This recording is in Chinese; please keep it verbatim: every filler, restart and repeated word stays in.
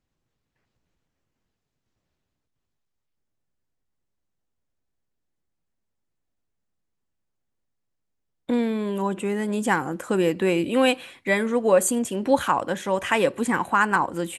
嗯，我觉得你讲的特别对，因为人如果心情不好的时候，他也不想花脑子去